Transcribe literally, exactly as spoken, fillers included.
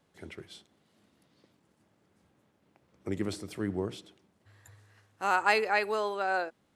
countries. Want to give us the three worst? Uh, I, I will uh,